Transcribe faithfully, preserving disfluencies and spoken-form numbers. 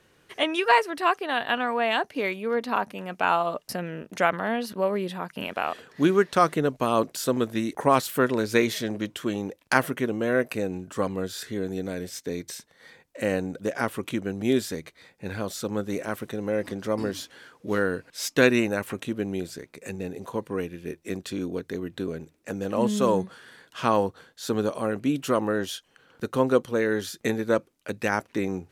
And you guys were talking on, on our way up here. You were talking about some drummers. What were you talking about? We were talking about some of the cross-fertilization between African-American drummers here in the United States and the Afro-Cuban music, and how some of the African-American drummers were studying Afro-Cuban music and then incorporated it into what they were doing. And then also mm. how some of the R and B drummers, the conga players, ended up adapting